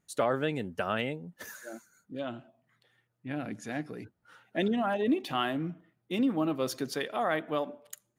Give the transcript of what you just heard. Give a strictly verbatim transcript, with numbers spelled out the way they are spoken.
starving and dying. Yeah, yeah, yeah, exactly. And, you know, at any time, any one of us could say, all right, well,